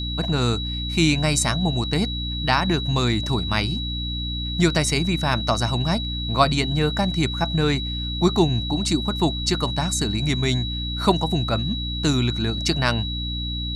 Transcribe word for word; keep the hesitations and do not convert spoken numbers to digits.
bất ngờ khi ngay sáng mùng một Tết đã được mời thổi máy. Nhiều tài xế vi phạm tỏ ra hống hách, gọi điện nhờ can thiệp khắp nơi, cuối cùng cũng chịu khuất phục trước công tác xử lý nghiêm minh, không có vùng cấm từ lực lượng chức năng.